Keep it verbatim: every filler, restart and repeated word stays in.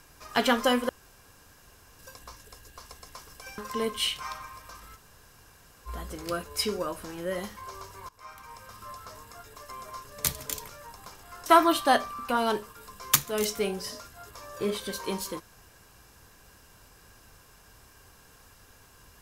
I jumped over the glitch. That didn't work too well for me there. Established that going on those things is just instant.